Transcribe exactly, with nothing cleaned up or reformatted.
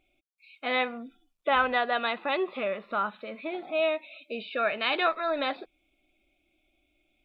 And I've found out that my friend's hair is soft and his hair is short, and I don't really mess with